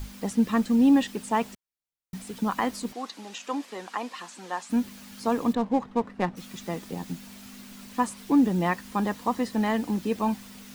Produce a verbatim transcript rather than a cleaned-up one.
dessen pantomimisch gezeigte sich nur allzu gut in den Stummfilm einpassen lassen, soll unter Hochdruck fertiggestellt werden. Fast unbemerkt von der professionellen Umgebung